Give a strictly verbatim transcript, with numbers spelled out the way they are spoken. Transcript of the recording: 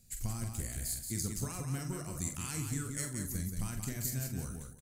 Podcast is a proud member of the I Hear Everything Podcast Network.